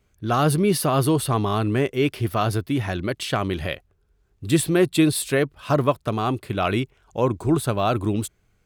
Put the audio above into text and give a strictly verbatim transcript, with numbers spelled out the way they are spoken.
لازمی ساز و سامان میں ایک حفاظتی ہیلمٹ شامل ہے، جس میں چین سٹریپ ہر وقت تمام کھلاڑی اور گھڑ سوار گرومز.